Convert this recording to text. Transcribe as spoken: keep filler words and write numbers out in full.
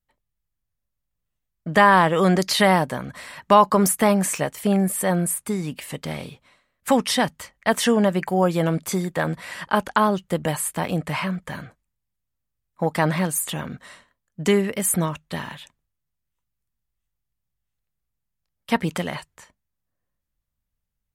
Där under träden, bakom stängslet, finns en stig för dig. Fortsätt, jag tror när vi går genom tiden att allt det bästa inte hänt än. Håkan Hellström, du är snart där. Kapitel ett.